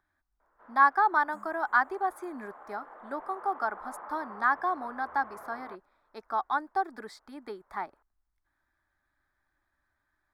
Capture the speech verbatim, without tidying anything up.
ନାଗାମାନଙ୍କର ଆଦିବାସୀ ନୃତ୍ୟ ଲୋକଙ୍କ ଗର୍ଭସ୍ଥ ନାଗା ମୌନତା ବିଷୟରେ ଏକ ଅନ୍ତର୍ଦୃଷ୍ଟି ଦେଇଥାଏ ।